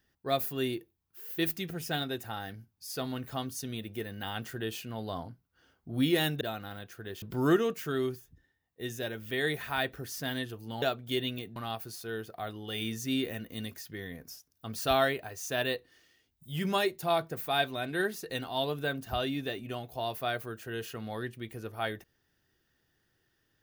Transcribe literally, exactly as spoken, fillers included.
roughly fifty percent of the time, someone comes to me to get a non-traditional loan. We end up on a traditional. Brutal truth is that a very high percentage of loan up getting it loan officers are lazy and inexperienced. I'm sorry, I said it. You might talk to five lenders and all of them tell you that you don't qualify for a traditional mortgage because of how you're.